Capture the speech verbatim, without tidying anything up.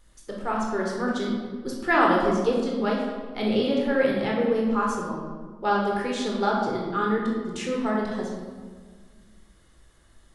The prosperous merchant was proud of his gifted wife and aided her in every way possible, while Lucretia loved and honored the true-hearted husband.